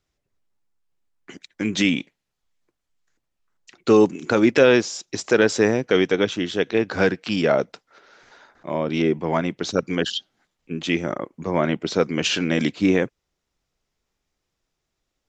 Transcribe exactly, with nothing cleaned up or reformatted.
जी। तो कविता इस इस तरह से है, कविता का शीर्षक है घर की याद। और ये भवानी प्रसाद मिश्र, जी हाँ, भवानी प्रसाद मिश्र ने लिखी है।